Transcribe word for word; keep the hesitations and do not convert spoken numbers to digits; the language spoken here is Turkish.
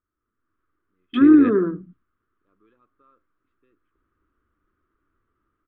Nevşehir'e. Hmm. Ya böyle hatta işte